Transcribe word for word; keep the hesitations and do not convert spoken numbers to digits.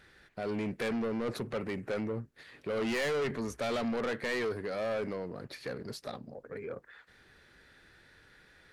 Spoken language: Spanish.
al Nintendo, ¿no? Al Super Nintendo. Luego llego y pues está la morra acá y yo dije, ay, no manches, ya vino esta morra. Y yo,